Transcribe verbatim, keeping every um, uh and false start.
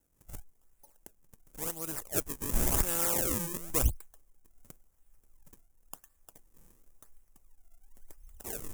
And what is epic sound?